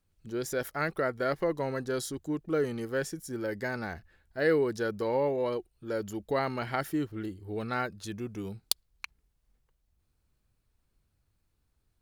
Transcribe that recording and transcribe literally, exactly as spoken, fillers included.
Joseph Ankra de eƒe gɔmedzesuku kple university le Ghana eye wòdze dɔwɔwɔ le dukɔa me hafi ʋli ho na dziɖuɖu.